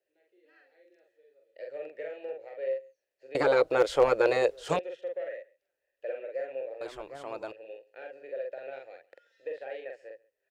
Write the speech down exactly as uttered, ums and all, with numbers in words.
এখন গ্রাম্যভাবে যদি খালি আপনার সমাধানে সন্তুষ্ট করে তাহলে আমরা গ্রাম্যভাবে সমাধান হবো, আর যদি খালি তা না হয় দেশ আইন আছে